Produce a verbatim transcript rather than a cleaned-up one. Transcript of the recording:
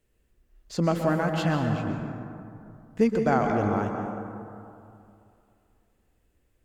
So my friend, I challenge you. Think about your life.